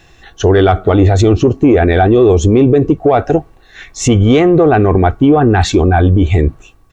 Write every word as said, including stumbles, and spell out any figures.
sobre la actualización surtida en el año dos mil veinticuatro, siguiendo la normativa nacional vigente.